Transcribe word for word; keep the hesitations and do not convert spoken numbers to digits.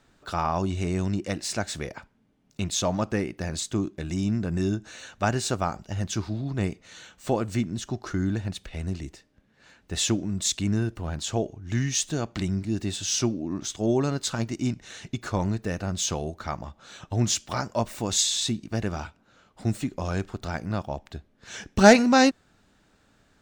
grave i haven i alt slags vejr. En sommerdag, da han stod alene dernede, var det så varmt, at han tog huen af, for at vinden skulle køle hans pande lidt. Da solen skinnede på hans hår, lyste og blinkede det, så sol, strålerne trængte ind i kongedatterens sovekammer, og hun sprang op for at se, hvad det var. Hun fik øje på drengen og råbte: "Bring mig!"